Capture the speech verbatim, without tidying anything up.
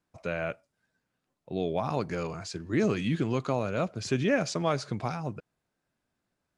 that a little while ago. And I said, really? You can look all that up? I said, yeah, somebody's compiled that.